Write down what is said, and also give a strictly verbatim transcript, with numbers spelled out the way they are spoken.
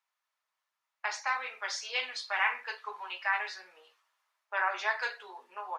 Estava impacient esperant que et comunicares amb mi, però ja que tu no ho